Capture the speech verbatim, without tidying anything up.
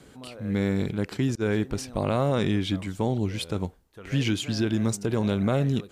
Mais la crise est passée par là et j'ai dû vendre juste avant. Puis je suis allé m'installer en Allemagne